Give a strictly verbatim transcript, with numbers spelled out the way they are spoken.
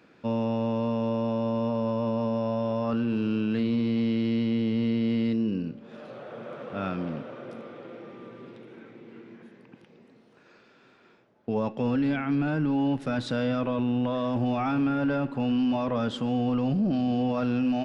Amin. وقل اعملوا فسيرى الله عملكم ورسوله والمؤمنون